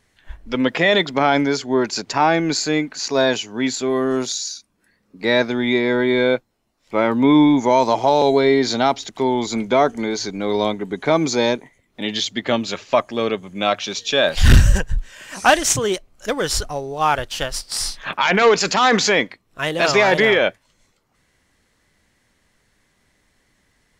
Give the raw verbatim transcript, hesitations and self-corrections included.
The mechanics behind this, where it's a time sink slash resource gathering area. If I remove all the hallways and obstacles and darkness, it no longer becomes that, and it just becomes a fuckload of obnoxious chests. Honestly, there was a lot of chests. I know, it's a time sink! I know, That's the I idea! Know.